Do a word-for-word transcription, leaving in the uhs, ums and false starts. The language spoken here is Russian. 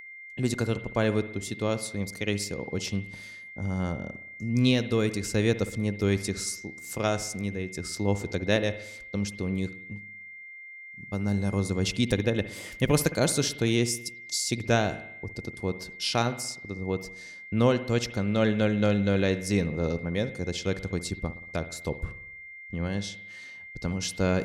люди, которые попали в эту ситуацию, им, скорее всего, очень э, не до этих советов, не до этих фраз, не до этих слов и так далее, потому что у них банально розовые очки и так далее. Мне просто кажется, что есть всегда вот этот вот шанс, вот этот вот ноль целых ноль ноль ноль ноль один, вот этот момент, когда человек такой типа, так, стоп, понимаешь? Потому что